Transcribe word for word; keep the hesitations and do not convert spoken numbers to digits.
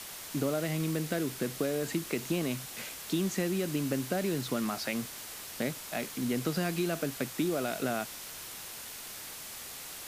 dólares en inventario, usted puede decir que tiene quince días de inventario en su almacén. ¿Eh? Y entonces aquí la perspectiva, la, la,